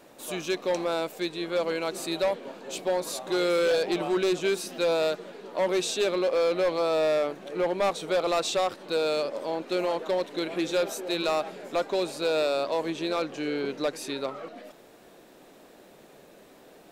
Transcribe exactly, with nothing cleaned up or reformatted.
Sujet comme un fait divers, un accident, je pense qu'ils voulaient juste euh, enrichir le, euh, leur, euh, leur marche vers la charte euh, en tenant compte que le hijab c'était la, la cause euh, originale du, de l'accident.